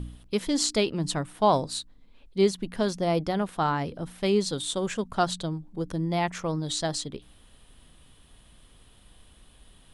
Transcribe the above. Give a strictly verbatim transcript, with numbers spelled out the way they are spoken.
If his statements are false, it is because they identify a phase of social custom with a natural necessity.